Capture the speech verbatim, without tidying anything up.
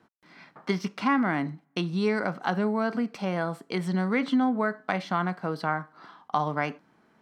The Decameron, A Year of Otherworldly Tales, is an original work by Shauna Kozar. All right.